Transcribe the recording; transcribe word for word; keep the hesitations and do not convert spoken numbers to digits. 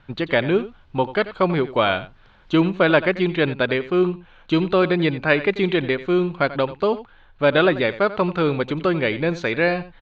cho cả nước một cách không hiệu quả. Chúng phải là các chương trình tại địa phương. Chúng tôi đã nhìn thấy các chương trình địa phương hoạt động tốt, và đó là giải pháp thông thường mà chúng tôi nghĩ nên xảy ra.